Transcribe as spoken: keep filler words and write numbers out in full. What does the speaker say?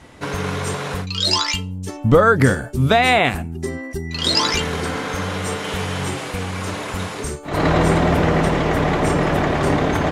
Burger, van.